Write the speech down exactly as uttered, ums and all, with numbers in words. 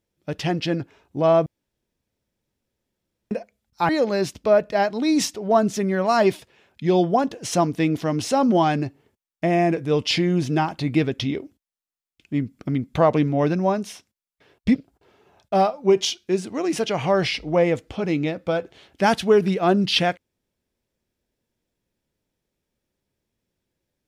attention, love. And I'm a realist, but at least once in your life, you'll want something from someone and they'll choose not to give it to you. I mean, I mean, probably more than once. People, uh, which is really such a harsh way of putting it, but that's where the unchecked